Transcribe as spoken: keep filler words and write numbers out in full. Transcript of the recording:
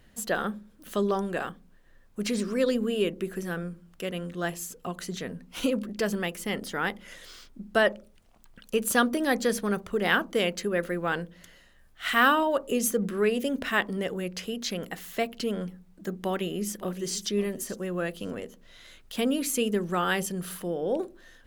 for longer, which is really weird because I'm getting less oxygen. It doesn't make sense, right? But it's something I just want to put out there to everyone. How is the breathing pattern that we're teaching affecting the bodies of the students that we're working with? Can you see the rise and fall